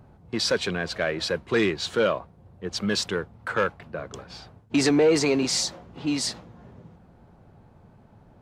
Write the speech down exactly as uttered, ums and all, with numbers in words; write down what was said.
He's such a nice guy. He said, please, Phil, it's Mister Kirk Douglas. He's amazing, and he's... he's...